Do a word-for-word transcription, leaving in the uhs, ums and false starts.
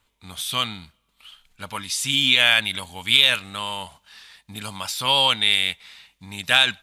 no son la policía, ni los gobiernos, ni los masones, ni tal